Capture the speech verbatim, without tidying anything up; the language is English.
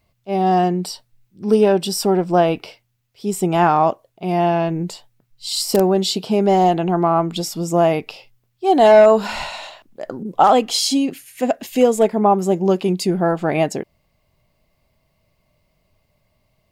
and Leo just sort of like piecing out. And so when she came in and her mom just was like, you know, like she f- feels like her mom is like looking to her for answers.